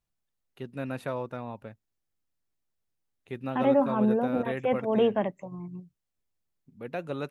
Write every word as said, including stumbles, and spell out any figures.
कितना नशा होता है वहां पे, कितना अरे गलत तो काम हो हम जाता लोग है, रेड नशे पड़ती थोड़ी है। करते हैं। बेटा गलत